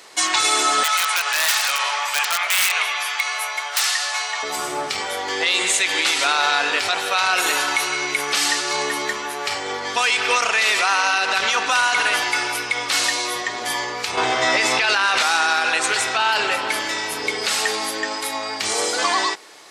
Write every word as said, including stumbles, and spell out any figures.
E inseguiva le farfalle, poi correva da mio padre e scalava le sue spalle.